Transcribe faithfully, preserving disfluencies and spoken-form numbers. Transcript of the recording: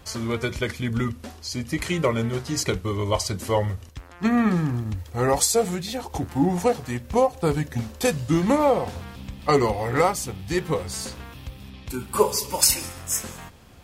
Ça doit être la clé bleue. C'est écrit dans la notice qu'elles peuvent avoir cette forme. Hmm, alors ça veut dire qu'on peut ouvrir des portes avec une tête de mort. Alors là, ça me dépasse. De course-poursuite.